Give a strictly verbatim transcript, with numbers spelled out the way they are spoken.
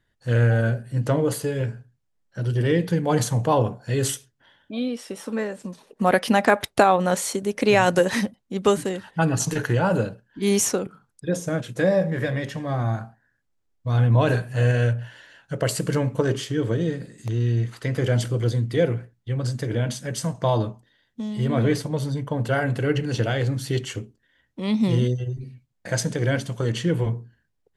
É, então você é do direito e mora em São Paulo, é isso? Isso, isso mesmo. Moro aqui na capital, nascida e criada. E você? Ah, nascida e criada? Isso. Interessante. Até me veio à mente uma, uma memória. É, eu participo de um coletivo aí e que tem integrantes pelo Brasil inteiro e uma das integrantes é de São Paulo. E uma Hum, vez fomos nos encontrar no interior de Minas Gerais, num sítio. uhum. E essa integrante do coletivo